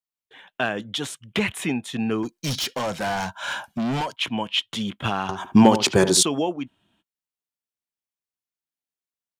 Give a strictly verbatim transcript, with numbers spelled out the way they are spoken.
uh, just getting to know each other much, much deeper, much better. So what we